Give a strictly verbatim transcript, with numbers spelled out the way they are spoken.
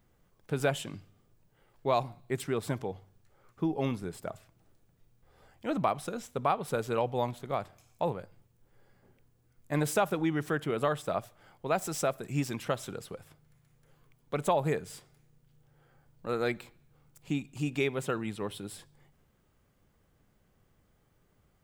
Possession. Well, it's real simple. Who owns this stuff? You know what the Bible says? The Bible says it all belongs to God, all of it. And the stuff that we refer to as our stuff, well, that's the stuff that he's entrusted us with. But it's all his. Like, he, he gave us our resources.